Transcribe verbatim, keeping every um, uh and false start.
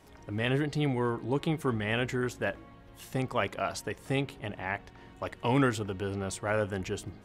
The management team, we're looking for managers that think like us. They think and act like owners of the business rather than just